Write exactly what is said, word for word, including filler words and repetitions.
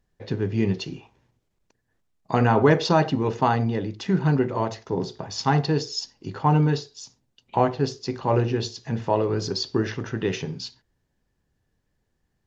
of unity. On our website, you will find nearly two hundred articles by scientists, economists, artists, ecologists, and followers of spiritual traditions.